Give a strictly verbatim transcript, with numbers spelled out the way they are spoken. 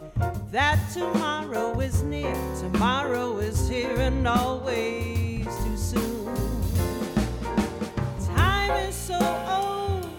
that tomorrow is near, tomorrow is here and always too soon. Time is so old,